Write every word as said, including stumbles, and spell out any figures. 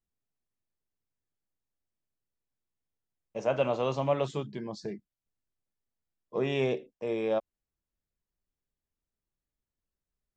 Exacto, nosotros somos los últimos, sí. Oye, eh,